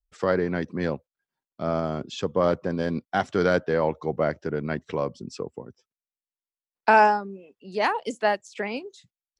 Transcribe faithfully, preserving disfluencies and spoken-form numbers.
Friday night meal, uh, Shabbat, and then after that they all go back to the nightclubs and so forth. Um, yeah, is that strange?